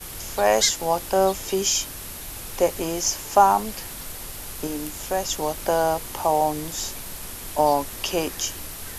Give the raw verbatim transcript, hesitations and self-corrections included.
freshwater fish that is farmed in freshwater ponds or cages.